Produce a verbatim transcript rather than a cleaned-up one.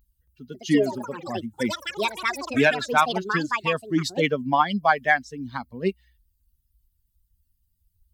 to the cheers of the party faithful. He had established his carefree state of mind by dancing happily.